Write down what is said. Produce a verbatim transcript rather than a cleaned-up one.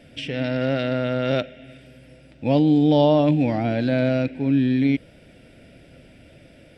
يشاء والله على كل